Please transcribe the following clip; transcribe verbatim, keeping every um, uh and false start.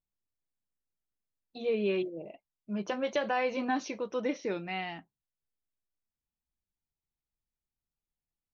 いえいえいえ。めちゃめちゃ大事な仕事ですよね。